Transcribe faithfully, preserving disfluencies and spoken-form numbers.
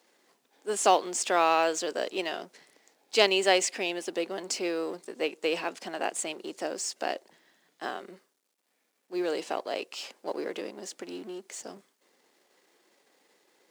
the Salt and Straws or the, you know, Jenny's ice cream is a big one too. They they have kind of that same ethos, but um, we really felt like what we were doing was pretty unique. So